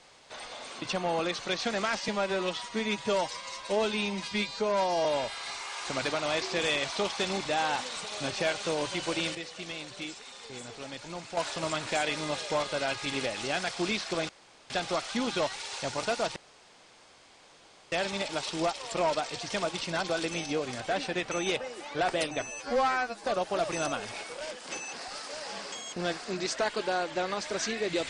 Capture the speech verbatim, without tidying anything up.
diciamo l'espressione massima dello spirito olimpico, insomma debbano essere sostenuti da un certo tipo di investimenti che naturalmente non possono mancare in uno sport ad alti livelli. Anna Kuliskova intanto ha chiuso e ha portato a termine la sua prova e ci stiamo avvicinando alle migliori. Natasha Detroyer, la belga, quarta dopo la prima mancia. Una, un distacco da, dalla nostra Silvia di